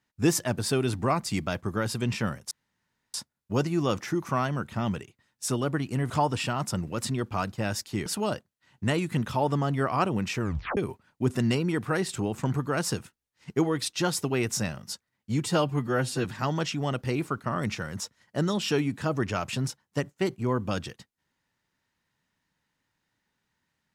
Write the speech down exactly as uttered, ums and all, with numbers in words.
This episode is brought to you by Progressive Insurance. Whether you love true crime or comedy, celebrity interview, call the shots on what's in your podcast queue. Guess what? Now you can call them on your auto insurance too with the Name Your Price tool from Progressive. It works just the way it sounds. You tell Progressive how much you want to pay for car insurance, and they'll show you coverage options that fit your budget.